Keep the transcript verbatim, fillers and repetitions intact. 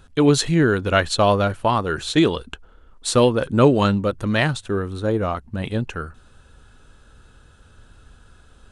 It was here that I saw thy father seal it, so that no one but the master of Zadok may enter.